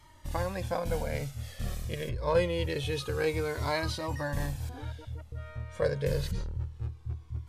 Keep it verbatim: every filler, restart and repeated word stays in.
Finally found a way. You need, all you need is just a regular I S O burner for the discs.